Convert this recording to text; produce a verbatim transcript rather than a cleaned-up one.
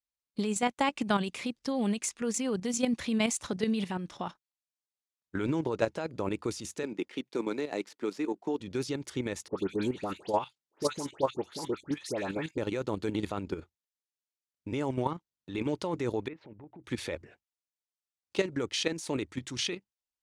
Les attaques dans les cryptos ont explosé au deuxième trimestre deux mille vingt-trois. Le nombre d'attaques dans l'écosystème des crypto-monnaies a explosé au cours du deuxième trimestre de deux mille vingt-trois, soixante-trois pour cent de plus qu'à la même période en deux mille vingt-deux. Néanmoins, les montants dérobés sont beaucoup plus faibles. Quelles blockchains sont les plus touchées ?